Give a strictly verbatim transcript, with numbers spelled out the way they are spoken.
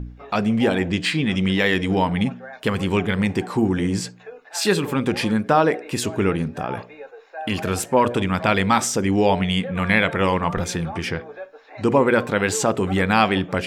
ad inviare decine di migliaia di uomini, chiamati volgarmente coolies, sia sul fronte occidentale che su quello orientale. Il trasporto di una tale massa di uomini non era però un'opera semplice. Dopo aver attraversato via nave il Pacifico